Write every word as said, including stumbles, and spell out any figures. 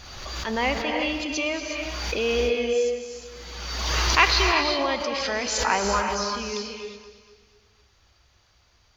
Another thing we need to do is, actually what we want to do first, I want to